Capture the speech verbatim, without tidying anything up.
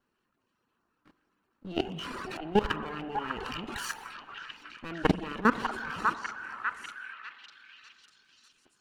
Ya, ini adalah nilai X, dan berjarak